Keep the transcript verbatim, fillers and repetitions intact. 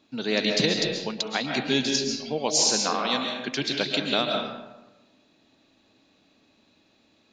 In Realität und eingebildeten Horrorszenarien getöteter Kinder